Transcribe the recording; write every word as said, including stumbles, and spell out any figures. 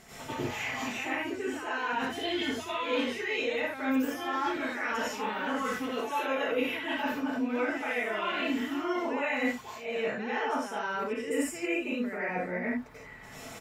Trying to uh, a tree from the swamp across from us so that we have more firewood with a metal saw, which is taking forever.